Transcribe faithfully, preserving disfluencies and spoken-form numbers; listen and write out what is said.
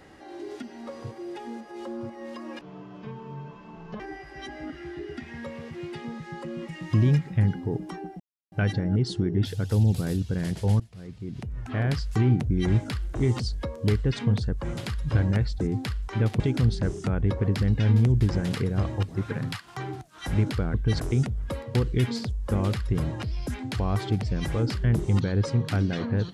Lynk and Co, the Chinese-Swedish automobile brand owned by Geely, has revealed its latest concept car. The next day, the forty concept car represents a new design era of the brand, departing for its dark theme, past examples, and embarrassing a lighter